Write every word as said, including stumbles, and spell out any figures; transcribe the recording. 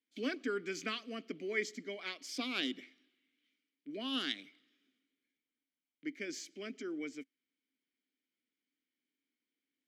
Splinter does not want the boys to go outside. Why? Because Splinter was a